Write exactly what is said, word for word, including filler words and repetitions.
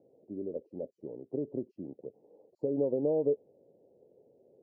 delle vaccinazioni. tre tre cinque sei nove nove